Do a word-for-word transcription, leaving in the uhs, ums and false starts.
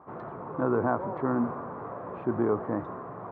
Another half a turn should be okay.